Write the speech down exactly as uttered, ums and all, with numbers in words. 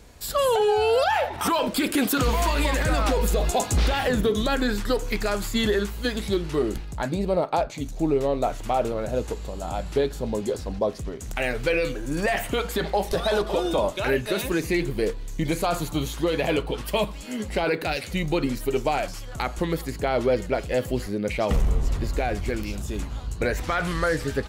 Drop kick into the fucking helicopter. That is the maddest drop kick I've seen in fiction, bro. And these men are actually crawling around like spiders on a helicopter. Like, I beg someone get some bug spray. And then Venom left hooks him off the helicopter. Oh, and then just for the sake of it, he decides to destroy the helicopter, trying to catch two bodies for the vibe. I promise this guy wears black Air Forces in the shower, bro. This guy is generally insane. But then Spider-Man manages to